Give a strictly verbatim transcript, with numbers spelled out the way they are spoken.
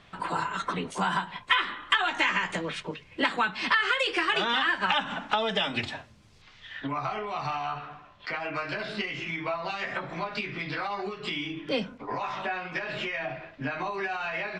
أخوة أقري فها آه أو تهات وشكر الأخوة آه هريك هريك آه أو دانقتها وهل وها كان مدرسة شيبالاي حكومتي فيدرال وتي رحت مدرسة لمولا